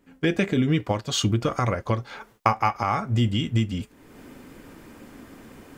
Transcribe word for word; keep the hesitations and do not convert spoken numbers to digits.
vedete che lui mi porta subito al record A A A D D D D.